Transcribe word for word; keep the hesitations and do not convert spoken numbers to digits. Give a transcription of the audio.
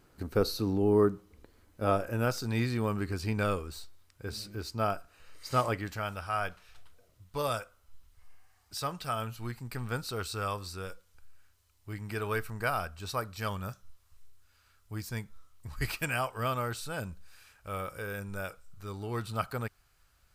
Confess to the Lord. Uh, and that's an easy one because he knows. It's mm-hmm. it's not it's not like you're trying to hide. But sometimes we can convince ourselves that we can get away from God. Just like Jonah, we think we can outrun our sin, uh, and that the Lord's not going to